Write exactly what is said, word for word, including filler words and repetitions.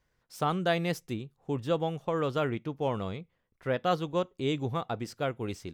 চান ডাইনেষ্টি (সূৰ্য বংশ)ৰ ৰজা ঋতুপৰ্ণই ত্ৰেতা যুগত এই গুহা আৱিষ্কাৰ কৰিছিল।